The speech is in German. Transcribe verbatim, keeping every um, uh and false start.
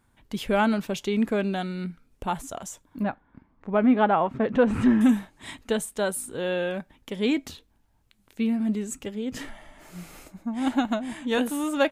dich hören und verstehen können, dann passt das. Ja, wobei mir gerade auffällt, dass, dass das äh, Gerät, wie nennt man dieses Gerät? Jetzt das, ist es weg.